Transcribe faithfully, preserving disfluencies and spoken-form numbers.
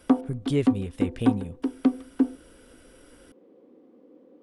Forgive me if they pain you.